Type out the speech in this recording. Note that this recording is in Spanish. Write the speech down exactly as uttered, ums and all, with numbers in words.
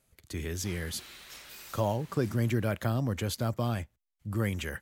to his ears. Call, click Grainger dot com, or just stop by. Grainger,